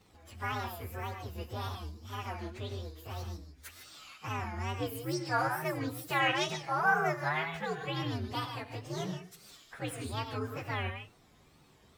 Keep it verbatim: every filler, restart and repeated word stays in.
Tobias is like his again. That'll be pretty exciting. Oh, uh, this week also we started all of our programming back up again. Of course, we have both of our